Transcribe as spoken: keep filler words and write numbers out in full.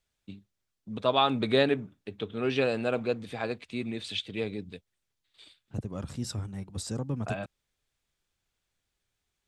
طبعا بجانب التكنولوجيا، لان انا بجد في حاجات كتير نفسي اشتريها جدا. هتبقى رخيصة هناك، بس يا رب ما تبقى.